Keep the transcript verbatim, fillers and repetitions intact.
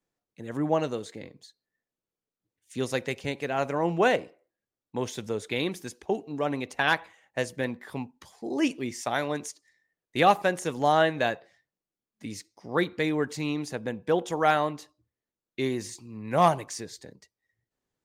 in every one of those games. Feels like they can't get out of their own way most of those games. This potent running attack has been completely silenced. The offensive line that these great Baylor teams have been built around is non-existent.